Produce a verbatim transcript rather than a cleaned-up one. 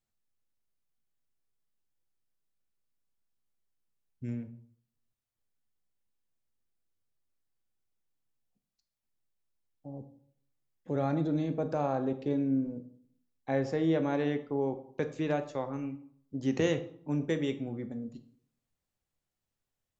हम्म। और पुरानी तो नहीं पता, लेकिन ऐसे ही हमारे एक वो पृथ्वीराज चौहान जी थे, उन पे भी एक मूवी बनी थी।